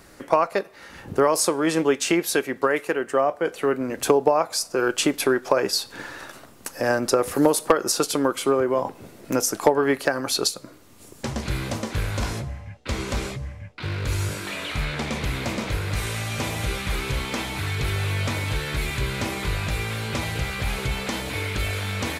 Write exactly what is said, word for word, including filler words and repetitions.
pocket. They're also reasonably cheap, so if you break it or drop it, throw it in your toolbox, they're cheap to replace. And uh, for most part, the system works really well. And that's the CobraView camera system.